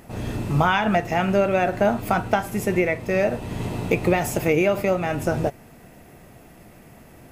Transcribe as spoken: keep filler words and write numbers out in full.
Maar met hem doorwerken, fantastische directeur. Ik wens voor heel veel mensen